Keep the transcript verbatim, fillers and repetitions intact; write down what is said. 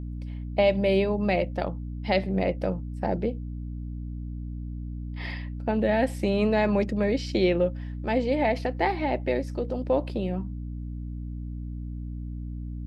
É meio metal, heavy metal, sabe? Quando é assim, não é muito meu estilo. Mas de resto, até rap eu escuto um pouquinho.